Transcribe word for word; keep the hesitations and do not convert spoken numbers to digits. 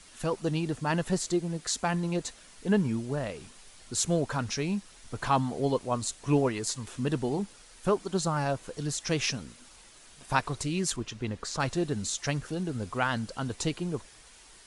felt the need of manifesting and expanding it in a new way. The small country, become all at once glorious and formidable, felt the desire for illustration. The faculties which had been excited and strengthened in the grand undertaking of